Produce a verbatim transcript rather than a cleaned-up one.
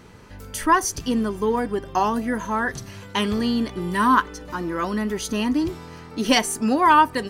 Trust in the Lord with all your heart and lean not on your own understanding. Yes, more often